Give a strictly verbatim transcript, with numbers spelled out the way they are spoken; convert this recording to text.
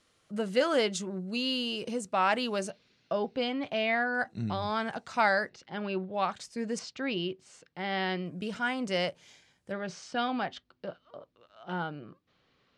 the village, we his body was open air mm. on a cart, and we walked through the streets, and behind it there was so much uh, um